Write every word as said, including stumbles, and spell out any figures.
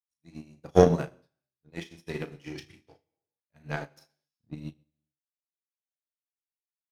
the, the homeland, the nation state of the Jewish people, and that the